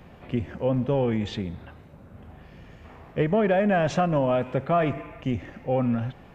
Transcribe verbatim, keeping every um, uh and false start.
on toisin. Ei voida enää sanoa, että kaikki on